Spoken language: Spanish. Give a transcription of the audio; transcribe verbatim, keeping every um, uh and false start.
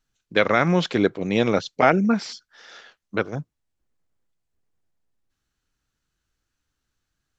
de ramos que le ponían las palmas, ¿verdad?